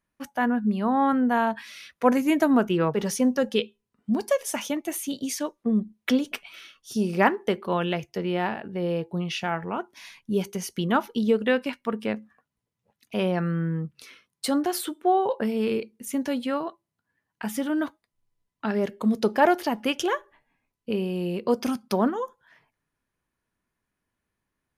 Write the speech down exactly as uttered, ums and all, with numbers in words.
gusta, no es mi onda, por distintos motivos, pero siento que mucha de esa gente sí hizo un clic gigante con la historia de Queen Charlotte y este spin-off, y yo creo que es porque eh, Shonda supo, eh, siento yo, hacer unos, a ver, como tocar otra tecla, eh, otro tono,